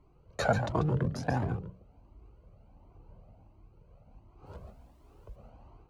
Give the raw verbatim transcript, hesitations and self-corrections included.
Kanton Luzern.